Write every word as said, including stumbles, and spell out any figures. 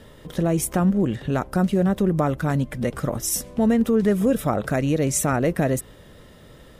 la Istanbul, la campionatul balcanic de cross. Momentul de vârf al carierei sale, care